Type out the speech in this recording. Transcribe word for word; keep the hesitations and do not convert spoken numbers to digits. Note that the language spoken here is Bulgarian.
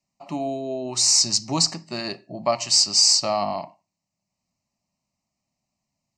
Когато се сблъскате обаче с а,